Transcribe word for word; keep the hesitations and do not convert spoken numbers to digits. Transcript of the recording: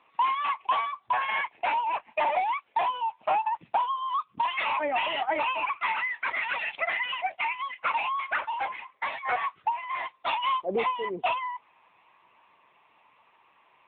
Aduh sini.